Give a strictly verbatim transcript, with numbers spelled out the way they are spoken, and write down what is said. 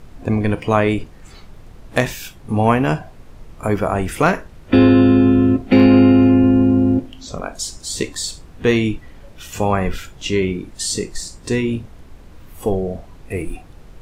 Then we're going to play F minor over A flat. So that's six B, five G, six D, four E.